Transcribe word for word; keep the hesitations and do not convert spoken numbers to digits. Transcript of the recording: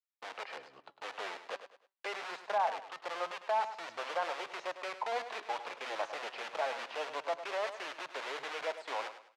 punto Facebook punto it. Per illustrare tutte le novità si svolgeranno ventisette incontri, oltre che nella sede centrale di CESVOT a Firenze, in tutte le delegazioni.